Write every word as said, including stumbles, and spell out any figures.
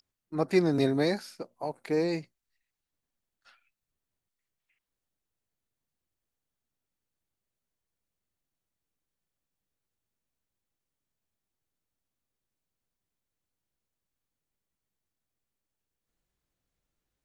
No tiene ni el mes. Ok.